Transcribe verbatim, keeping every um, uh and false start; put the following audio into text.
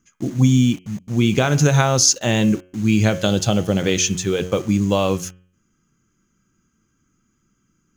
we we got into the house and we have done a ton of renovation to it, but we love